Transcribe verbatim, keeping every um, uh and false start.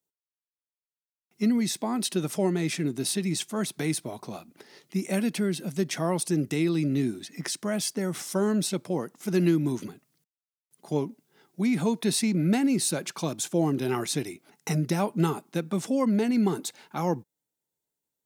In response to the formation of the city's first baseball club, the editors of the Charleston Daily News expressed their firm support for the new movement. Quote, "We hope to see many such clubs formed in our city, and doubt not that before many months our